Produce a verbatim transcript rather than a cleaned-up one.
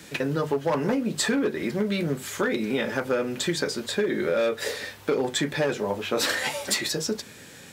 another one, maybe two of these, maybe even three. You know, have um, two sets of two, uh, but or two pairs rather, shall I say? Two sets of two.